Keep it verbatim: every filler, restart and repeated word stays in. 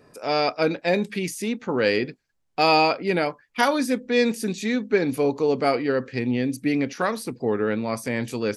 uh, an N P C parade. Uh, you know, how has it been since you've been vocal about your opinions, being a Trump supporter in Los Angeles?